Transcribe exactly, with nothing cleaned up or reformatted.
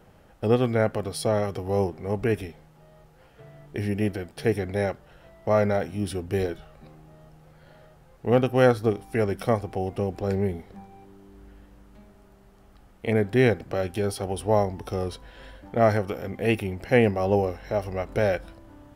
A little nap on the side of the road, no biggie. If you need to take a nap, why not use your bed? Where the grass looked fairly comfortable, don't blame me. And it did, but I guess I was wrong because now I have an aching pain in my lower half of my back.